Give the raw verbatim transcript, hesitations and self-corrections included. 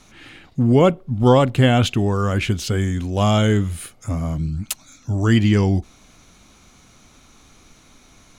What broadcast, or I should say live um, radio